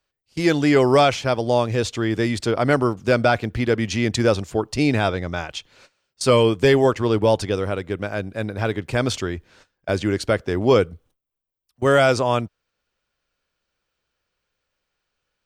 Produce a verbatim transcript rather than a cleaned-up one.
He and Leo Rush have a long history. They used to, I remember them back in P W G in two thousand fourteen having a match. So they worked really well together, had a good and, and had a good chemistry, as you would expect they would. Whereas on